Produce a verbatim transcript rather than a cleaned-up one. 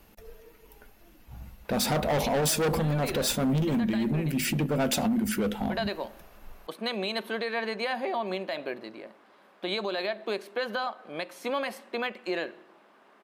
Das hat auch Auswirkungen auf das Familienleben, wie viele bereits angeführt haben. बेटा देखो, उसने mean absolute error दे दिया है और मीन टाइम पीरियड दे दिया है, तो ये बोला गया to express the maximum estimate error